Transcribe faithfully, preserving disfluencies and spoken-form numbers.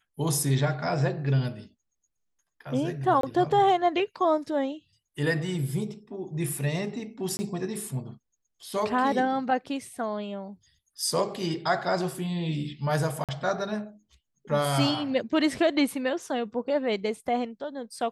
Ou seja, a casa é grande. A casa é Então, grande, teu realmente. terreno é de quanto, hein? Ele é de vinte por- de frente por cinquenta de fundo. Só que, Caramba, que sonho. só que a casa eu fiz mais afastada, né? Sim, Pra... me- por isso que eu disse meu sonho, porque, vê, desse terreno todo, tu só